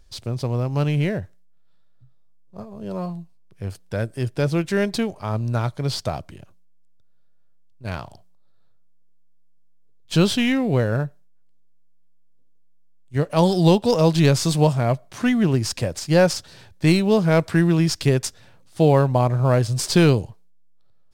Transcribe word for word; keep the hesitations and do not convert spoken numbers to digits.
spend some of that money here. Well, you know, if that if that's what you're into, I'm not going to stop you. Now, just so you're aware, your L- local L G Ss will have pre-release kits. Yes, they will have pre-release kits for Modern Horizons two.